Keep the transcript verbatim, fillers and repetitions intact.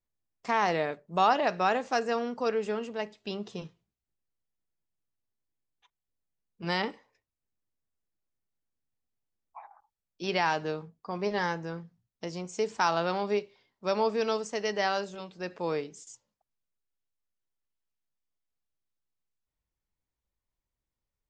Cara, bora, bora fazer um corujão de Blackpink, né? Irado, combinado. A gente se fala. Vamos ouvir, vamos ouvir o novo C D delas junto depois.